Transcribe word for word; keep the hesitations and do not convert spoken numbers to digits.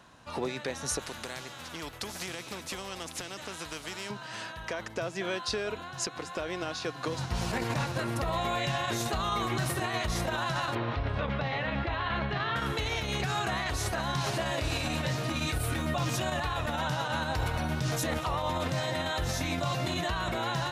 Хубави песни са подбрали. И от тук директно отиваме на сцената, за да видим как тази вечер се представи нашият гост. Ръката твоя, що ме среща, зове ръката ми гореща, дари ме ти с любов жарава, че огъня живот ми дава.